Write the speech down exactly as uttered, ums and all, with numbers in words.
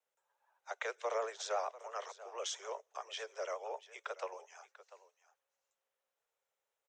Aquest va realitzar una repoblació amb gent d'Aragó i Catalunya.